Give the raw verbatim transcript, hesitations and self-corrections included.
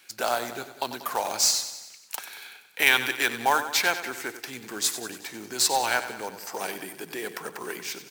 died on the cross. And in Mark chapter fifteen, verse forty-two, this all happened on Friday, the day of preparation.